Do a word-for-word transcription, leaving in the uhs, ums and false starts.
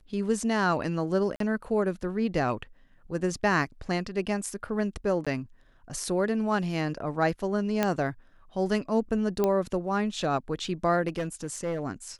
He was now in the little inner court of the redoubt, with his back planted against the Corinth building, a sword in one hand, a rifle in the other, holding open the door of the wine shop which he barred against assailants.